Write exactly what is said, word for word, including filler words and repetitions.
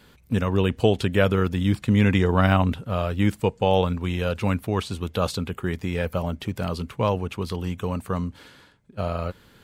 you know, really pulled together the youth community around uh, youth football, and we uh, joined forces with Dustin to create the E A F L in two thousand twelve, which was a league going from uh,